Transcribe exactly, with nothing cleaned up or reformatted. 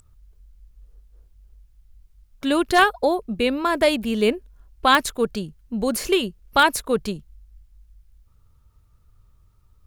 ক্লূটা ও বেম্মাদাই দিলেন পাঁচ কোটি, বুঝলি, পাঁচ কোটি।